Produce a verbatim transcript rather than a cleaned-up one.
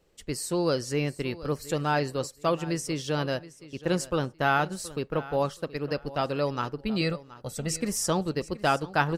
de pessoas entre profissionais do Hospital de Messejana e transplantados foi proposta pelo deputado Leonardo Pinheiro, com subscrição do deputado Carlos